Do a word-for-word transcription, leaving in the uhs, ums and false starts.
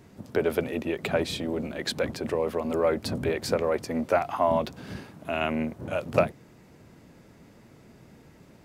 bit of an idiot case. You wouldn't expect a driver on the road to be accelerating that hard um, at that